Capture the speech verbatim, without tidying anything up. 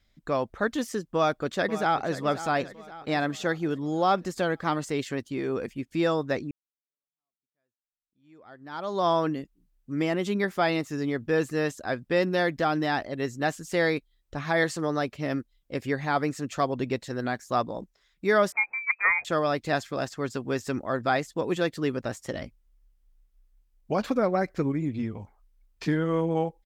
go purchase his book, go check his out his website, and I'm sure he would love to start a conversation with you if you feel that you you are not alone managing your finances in your business. I've been there, done that. It is necessary to hire someone like him if you're having some trouble to get to the next level. Euro, sure, would like to ask for last words of wisdom or advice. What would you like to leave with us today? What would I like to leave you? To